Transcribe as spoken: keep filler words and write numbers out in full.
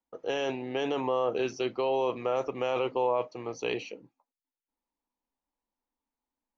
and minima is the goal of mathematical optimization.